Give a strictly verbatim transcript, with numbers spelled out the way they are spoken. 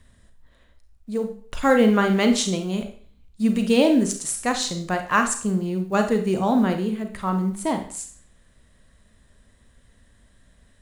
You'll pardon my mentioning it. You began this discussion by asking me whether the Almighty had common sense.